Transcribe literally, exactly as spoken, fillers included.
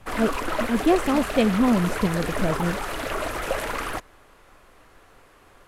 I, I guess I'll stay home, stammered the president.